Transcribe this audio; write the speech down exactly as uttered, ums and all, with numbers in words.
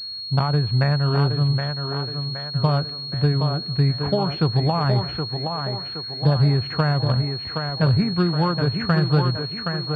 not his mannerisms, mannerisms, but the the course of life that he is traveling. Now, the Hebrew word that's translated